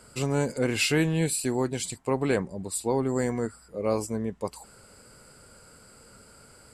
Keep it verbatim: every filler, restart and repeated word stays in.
решению сегодняшних проблем, обусловливаемых разными подходами.